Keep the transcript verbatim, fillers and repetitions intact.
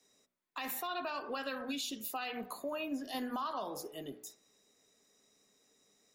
I thought about whether we should find coins and models in it.